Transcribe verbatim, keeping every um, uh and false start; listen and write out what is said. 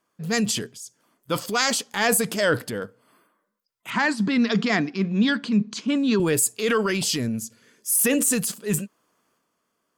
adventures. The Flash as a character has been, again, in near continuous iterations since its